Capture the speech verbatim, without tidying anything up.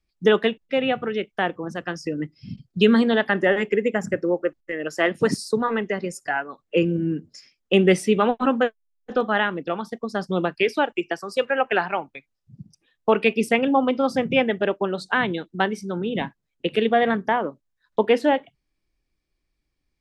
de lo que él quería proyectar con esas canciones, yo imagino la cantidad de críticas que tuvo que tener. O sea, él fue sumamente arriesgado en, en decir, vamos a romper estos parámetros, vamos a hacer cosas nuevas, que esos artistas son siempre los que las rompen, porque quizá en el momento no se entienden, pero con los años van diciendo, mira, es que él iba adelantado, porque eso es